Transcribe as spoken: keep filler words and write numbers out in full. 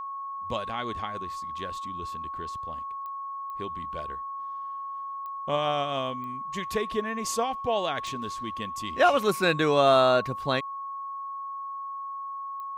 But I would highly suggest you listen to Chris Plank. He'll be better. Um, did you take in any softball action this weekend, T? Yeah, I was listening to uh to Plank.